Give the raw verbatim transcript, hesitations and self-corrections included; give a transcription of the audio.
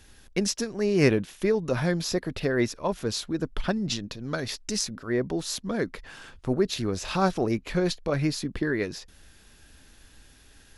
Instantly it had filled the Home Secretary's office with a pungent and most disagreeable smoke, for which he was heartily cursed by his superiors.